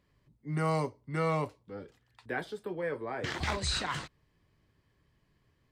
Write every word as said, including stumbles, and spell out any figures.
No, no. But that's just a way of life. I was shocked.